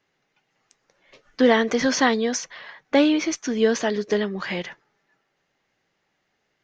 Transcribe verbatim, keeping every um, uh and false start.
Durante esos años, Davis estudió salud de la mujer.